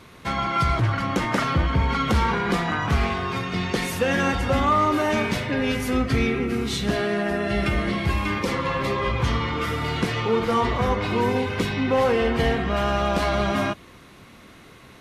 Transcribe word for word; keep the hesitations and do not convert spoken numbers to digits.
Sve na tvome licu piše, u tom oku boje neba.